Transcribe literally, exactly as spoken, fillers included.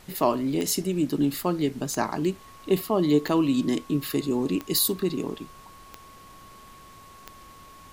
Le foglie si dividono in foglie basali e foglie cauline inferiori e superiori.